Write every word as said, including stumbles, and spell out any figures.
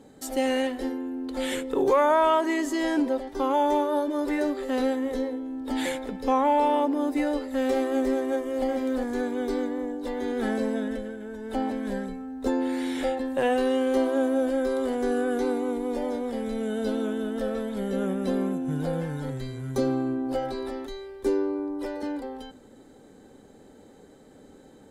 The world is in the palm of your hand, the palm of your hand.